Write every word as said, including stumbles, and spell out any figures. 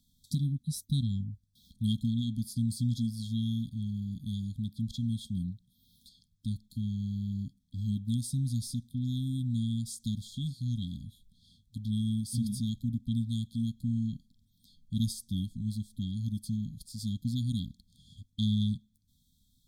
Čtyři roky starý. No a takhle obecně musím říct, že jak nad tím přemýšlím, tak hodně jsem zaseklý na starších hrách, kdy si mm. chci jako doplnit nějaký jako resty v úzovkách, kdy chci, chci si jako zahrát. A